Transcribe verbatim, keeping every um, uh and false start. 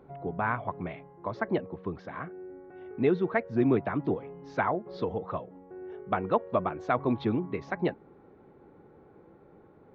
của ba hoặc mẹ có xác nhận của phường xã. Nếu du khách dưới mười tám tuổi, sáu sổ hộ khẩu, bản gốc và bản sao công chứng để xác nhận